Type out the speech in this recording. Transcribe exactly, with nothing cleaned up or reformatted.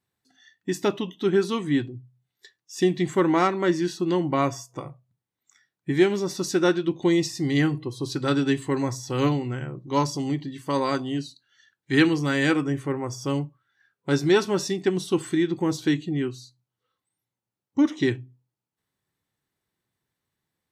Está tudo resolvido. Sinto informar, mas isso não basta. Vivemos a sociedade do conhecimento, a sociedade da informação, né? Gostam muito de falar nisso. Vivemos na era da informação, mas mesmo assim temos sofrido com as fake news. Por quê?